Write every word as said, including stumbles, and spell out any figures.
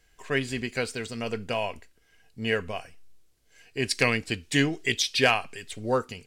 crazy because there's another dog nearby. It's going to do its job. It's working.